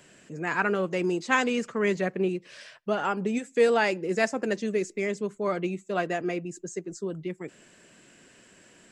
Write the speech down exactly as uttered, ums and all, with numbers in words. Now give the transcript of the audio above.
Now, I don't know if they mean Chinese, Korean, Japanese, but um, do you feel like, is that something that you've experienced before, or do you feel like that may be specific to a different